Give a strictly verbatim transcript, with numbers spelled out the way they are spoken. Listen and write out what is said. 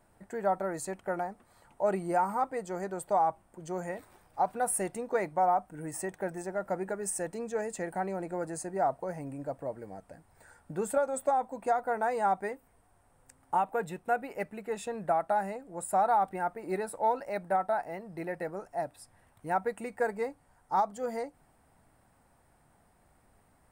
Factory data reset करना है और यहाँ पे जो है दोस्तों आप जो है अपना सेटिंग को एक बार आप रीसेट कर दीजिएगा। कभी कभी सेटिंग जो है छेड़खानी होने की वजह से भी आपको हैंगिंग का प्रॉब्लम आता है। दूसरा दोस्तों आपको क्या करना है, यहाँ पे आपका जितना भी एप्लीकेशन डाटा है वो सारा आप यहाँ पे erase all app data and डिलीटेबल apps यहाँ पे क्लिक करके आप जो है